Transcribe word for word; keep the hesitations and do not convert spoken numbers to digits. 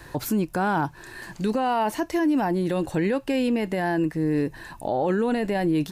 없으니까 누가 사퇴 아니면 아닌 이런 권력 게임에 대한 그 언론에 대한 얘기